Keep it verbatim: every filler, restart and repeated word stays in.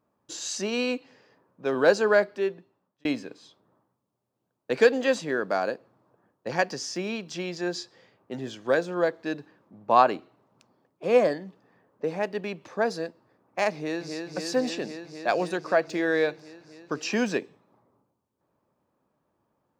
see the resurrected Jesus. They couldn't just hear about it. They had to see Jesus in his resurrected body. And they had to be present at his, his ascension. His, his, that was their criteria his, his, his, for choosing.